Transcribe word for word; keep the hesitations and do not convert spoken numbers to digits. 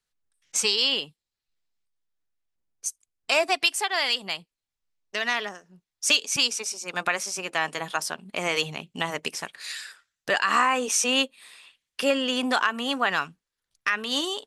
Sí. ¿Es de Pixar o de Disney? De una de las... Sí, sí, sí, sí, sí, me parece sí que también tienes razón. Es de Disney, no es de Pixar. Pero, ay, sí, qué lindo. A mí, bueno, a mí